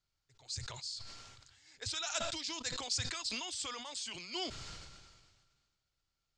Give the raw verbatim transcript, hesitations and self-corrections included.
des conséquences. Et cela a toujours des conséquences, non seulement sur nous,